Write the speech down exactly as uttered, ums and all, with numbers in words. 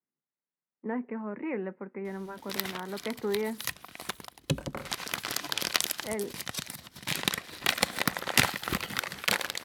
No, es que es horrible porque yo no me acuerdo nada de lo que estudié. El,